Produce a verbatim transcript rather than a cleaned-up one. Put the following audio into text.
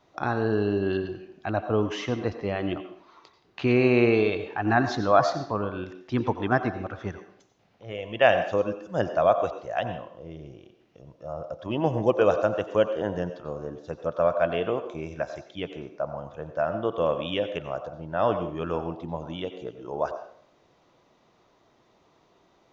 al, a la producción de este año. ¿Qué análisis lo hacen por el tiempo climático, me refiero? Eh, mirá, sobre el tema del tabaco este año, eh, tuvimos un golpe bastante fuerte dentro del sector tabacalero, que es la sequía que estamos enfrentando todavía, que no ha terminado, llovió los últimos días, que llegó bastante.